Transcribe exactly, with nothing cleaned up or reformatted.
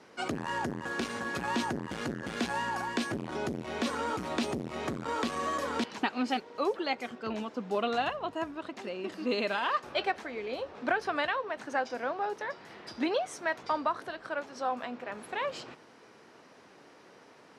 Nou, we zijn ook lekker gekomen om wat te borrelen. Wat hebben we gekregen, Vera? Ik heb voor jullie brood van Menno met gezouten roomboter. Blinis met ambachtelijk gerookte zalm en crème fraîche.